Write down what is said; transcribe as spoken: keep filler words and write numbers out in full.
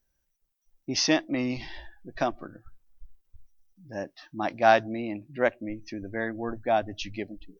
He sent me the Comforter that might guide me and direct me through the very Word of God that you've given to